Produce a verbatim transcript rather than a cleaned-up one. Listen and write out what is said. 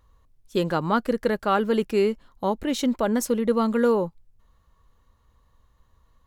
எங்க அம்மாக்கு இருக்குற கால் வலிக்கு ஆபரேஷன் பண்ண சொல்லிடுவாங்களோ?